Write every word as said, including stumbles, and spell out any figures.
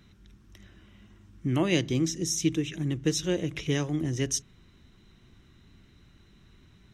Neuerdings ist sie durch eine bessere Erklärung ersetzt.